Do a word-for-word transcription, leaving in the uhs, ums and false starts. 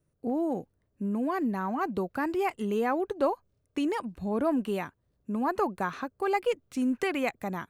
ᱳᱦ! ᱱᱚᱶᱟ ᱱᱟᱶᱟ ᱫᱳᱠᱟᱱ ᱨᱮᱭᱟᱜ ᱞᱮᱼᱟᱣᱩᱴ ᱫᱚ ᱛᱤᱱᱟᱹᱜ ᱵᱷᱚᱨᱚᱢ ᱜᱮᱭᱟ ᱾ ᱱᱚᱶᱟ ᱫᱚ ᱜᱟᱦᱟᱠ ᱠᱚ ᱞᱟᱹᱜᱤᱫ ᱪᱤᱱᱛᱟᱹ ᱨᱮᱭᱟᱜ ᱠᱟᱱᱟ ᱾